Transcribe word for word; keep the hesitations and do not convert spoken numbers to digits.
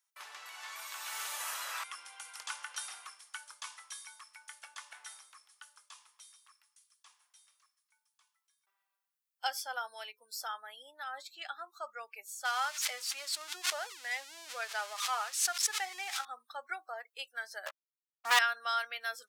अस्सलामुअलैकुम सामाईन, आज की अहम खबरों के साथ एस बी एस उर्दू पर मैं हूँ वर्दा वक़ार। सबसे पहले अहम खबरों पर एक नजर। म्यांमार में नजर